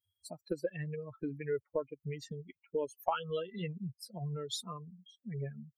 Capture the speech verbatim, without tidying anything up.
After the animal has been reported missing, it was finally in its owner's arms again.